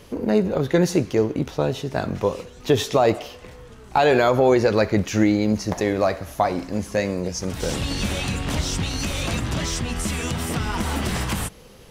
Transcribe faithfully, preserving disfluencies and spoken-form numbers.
Maybe I was going to say guilty pleasure then, but just like, I don't know, I've always had like a dream to do like a fighting thing or something.